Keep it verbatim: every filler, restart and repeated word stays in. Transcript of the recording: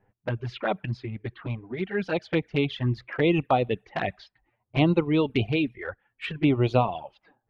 the discrepancy between readers' expectations created by the text and the real behavior should be resolved.